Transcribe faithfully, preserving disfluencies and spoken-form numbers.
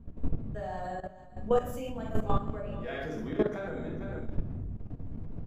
the what seemed like a long break. Yeah, because we were kind of, kind of